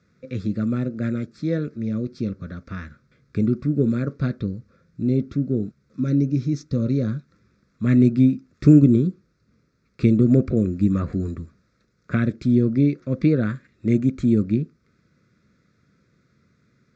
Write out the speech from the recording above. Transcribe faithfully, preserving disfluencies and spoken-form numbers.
e higa mar gana achiel mia auchiel kod apar. Kendo tugo mar pato ne tugo manigi historia, manigi tungni kendo mopong' gi mahundu. Kar tiyo gi opira ne gitiyo gi